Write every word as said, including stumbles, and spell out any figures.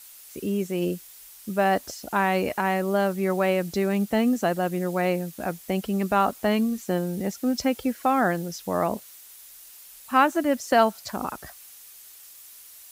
It's easy. But I I love your way of doing things. I love your way of, of thinking about things, and it's going to take you far in this world. Positive self-talk.